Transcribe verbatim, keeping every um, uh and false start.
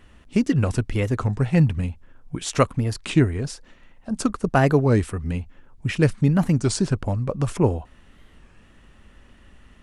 He did not appear to comprehend me, which struck me as curious, and took the bag away from me, which left me nothing to sit upon but the floor.